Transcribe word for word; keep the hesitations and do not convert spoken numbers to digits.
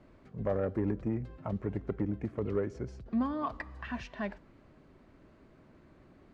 variability, unpredictability for the races. Mark hashtag